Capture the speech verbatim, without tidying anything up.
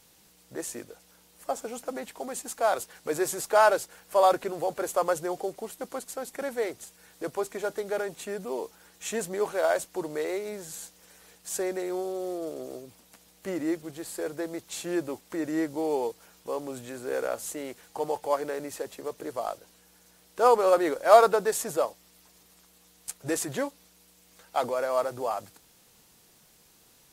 Decida. Faça justamente como esses caras. Mas esses caras falaram que não vão prestar mais nenhum concurso depois que são escreventes. Depois que já tem garantido X mil reais por mês, sem nenhum perigo de ser demitido, perigo, vamos dizer assim, como ocorre na iniciativa privada. Então, meu amigo, é hora da decisão. Decidiu? Agora é hora do hábito.